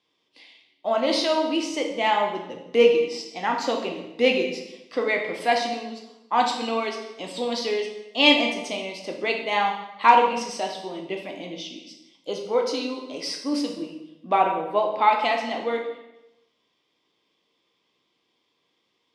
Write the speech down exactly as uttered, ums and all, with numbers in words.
On this show, we sit down with the biggest, and I'm talking the biggest, career professionals, entrepreneurs, influencers, and entertainers to break down how to be successful in different industries. It's brought to you exclusively by the Revolt Podcast Network.